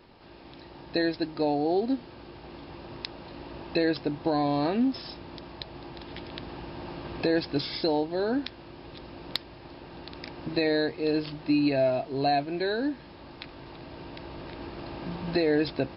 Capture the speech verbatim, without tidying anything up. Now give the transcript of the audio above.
There's the gold. There's the bronze. There's the silver. There is the uh, lavender. There's the